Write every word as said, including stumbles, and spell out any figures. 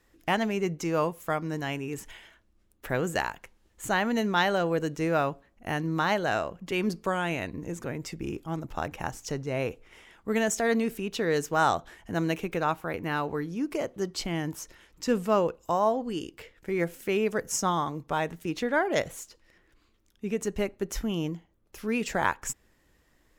animated duo from the nineties, Prozac. Simon and Milo were the duo, and Milo, James Bryan, is going to be on the podcast today. We're going to start a new feature as well, and I'm going to kick it off right now, where you get the chance to vote all week for your favorite song by the featured artist. You get to pick between three tracks.